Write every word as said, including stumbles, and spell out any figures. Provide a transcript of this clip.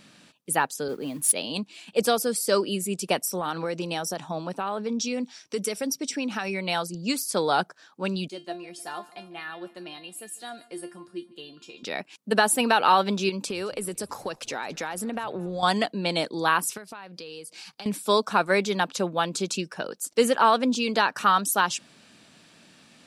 is absolutely insane. It's also so easy to get salon-worthy nails at home with Olive and June. The difference between how your nails used to look when you did them yourself and now with the Mani system is a complete game changer. The best thing about Olive and June too is it's a quick dry. Dries in about one minute, lasts for five days, and full coverage in up to one to two coats. Visit olive and june dot com slash